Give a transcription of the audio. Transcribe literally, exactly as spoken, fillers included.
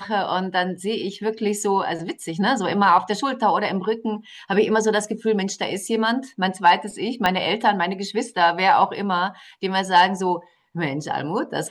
und dann sehe ich wirklich so, also witzig, ne, so immer auf der Schulter oder im Rücken, habe ich immer so das Gefühl, Mensch, da ist jemand, mein zweites Ich, meine Eltern, meine Geschwister, wer auch immer, die mir sagen so, Mensch, Almut, das